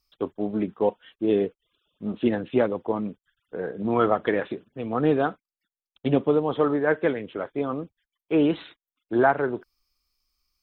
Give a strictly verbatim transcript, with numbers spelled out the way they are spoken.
público eh, financiado con eh, nueva creación de moneda. Y no podemos olvidar que la inflación es la reducción